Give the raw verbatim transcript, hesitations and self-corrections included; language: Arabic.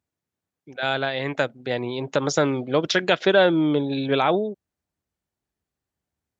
لا، لأ، يعني أنت ب يعني أنت مثلًا اللي هو بتشجّع فرقة من اللي بيلعبوا